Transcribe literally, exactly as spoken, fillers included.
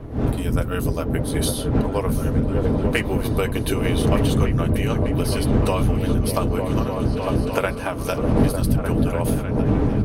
Yeah, that overlap exists. A lot of people we've spoken to is, I've just got an idea, let's just dive on in and start working on it. They don't have that business to build it off.